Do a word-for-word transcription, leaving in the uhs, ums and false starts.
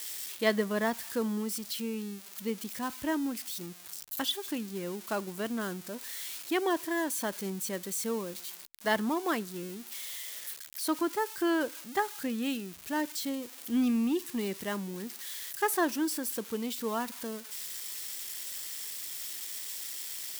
E adevărat că muzicii îi dedica prea mult timp, așa că eu, ca guvernantă, i-am atras atenția deseori. Dar mama ei socotea că, dacă ei îi place, nimic nu e prea mult ca să ajungi să stăpânești o artă